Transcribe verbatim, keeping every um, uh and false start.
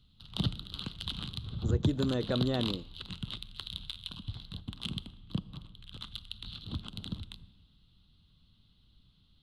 закиданная камнями.